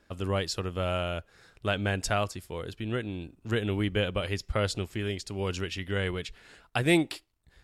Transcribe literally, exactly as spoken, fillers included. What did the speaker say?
have the right sort of uh, like mentality for it. It's been written written a wee bit about his personal feelings towards Richie Gray, which I think